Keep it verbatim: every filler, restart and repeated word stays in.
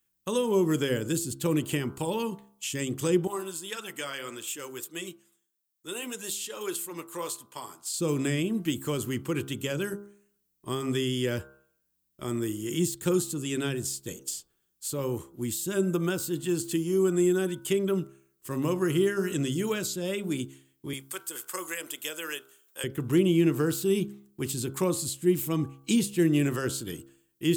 Hello over there. This is Tony Campolo. Shane Claiborne is the other guy on the show with me. The name of this show is From Across the Pond. So named because we put it together on the uh, on the east coast of the United States. So we send the messages to you in the United Kingdom from over here in the U S A. We we put the program together at, at Cabrini University, which is across the street from Eastern University.